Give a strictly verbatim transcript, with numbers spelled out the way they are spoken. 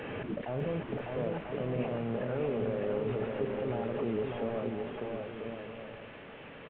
Evidence of Ellis in the area was systematically destroyed.